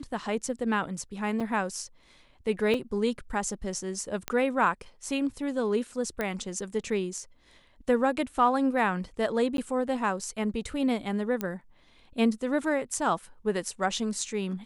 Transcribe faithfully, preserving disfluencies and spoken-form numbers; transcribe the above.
the heights of the mountains behind their house. The great bleak precipices of gray rock seen through the leafless branches of the trees, the rugged falling ground that lay before the house and between it and the river, and the river itself with its rushing stream